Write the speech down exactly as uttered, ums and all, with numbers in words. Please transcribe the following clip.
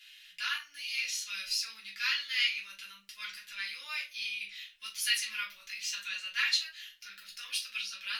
данные, свое все уникальное, и вот оно только твое, и вот с этим работай. Вся твоя задача только в том, чтобы разобраться